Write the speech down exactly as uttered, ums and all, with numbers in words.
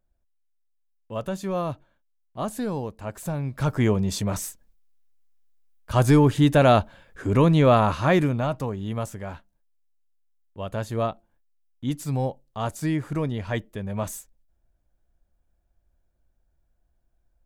私は汗をたくさんかくようにします。風邪をひいたら風呂には入るなと言いますが、私はいつも熱い風呂に入って寝ます。